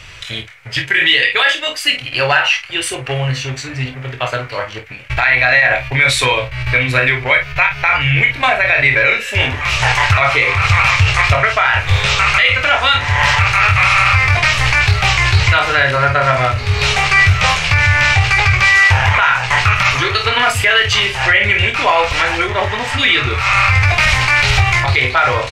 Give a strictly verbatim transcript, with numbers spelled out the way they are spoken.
aqui de primeira. Eu acho que eu vou conseguir. Eu acho que eu sou bom nesse jogo suficiente pra poder passar o Thor de primeira. Tá aí, galera. Começou. Temos ali o boy. Tá, tá muito mais H D, velho. Olha no fundo. Ok. Então prepara. Ei, tá travando. Nossa, velho, já tá travando. Tá. O jogo tá dando uma queda de frame muito alta, mas o jogo tá rodando fluido. Ok, parou.